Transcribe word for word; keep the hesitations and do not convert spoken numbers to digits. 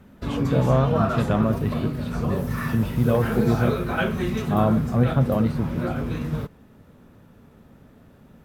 Da war und ich ja damals echt wirklich also ziemlich viel ausprobiert habe. Ähm, aber ich fand es auch nicht so gut.